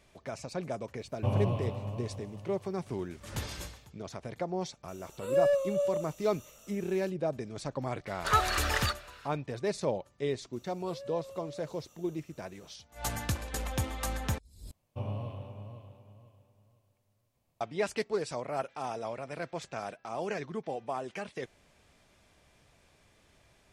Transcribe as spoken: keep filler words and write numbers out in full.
Casa Salgado, que está al frente de este micrófono azul. Nos acercamos a la actualidad, información y realidad de nuestra comarca. Antes de eso, escuchamos dos consejos publicitarios. ¿Sabías que puedes ahorrar a la hora de repostar? Ahora el grupo Valcarce